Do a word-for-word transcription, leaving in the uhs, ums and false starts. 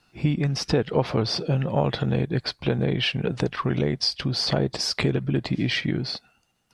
He instead offers an alternate explanation that relates to site scalability issues.